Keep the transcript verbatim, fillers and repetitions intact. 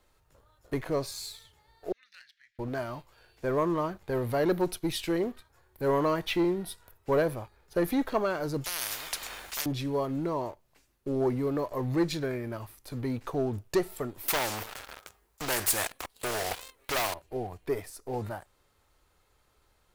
because all of those people now, they're online, they're available to be streamed, they're on iTunes, whatever. So if you come out as a and you are not, or you're not original enough to be called different from Led Zepp or blah or this or that,